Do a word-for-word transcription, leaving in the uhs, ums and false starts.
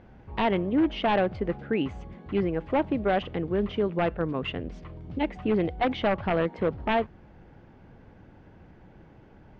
Add a nude shadow to the crease using a fluffy brush and windshield wiper motions. Next, use an eggshell color to apply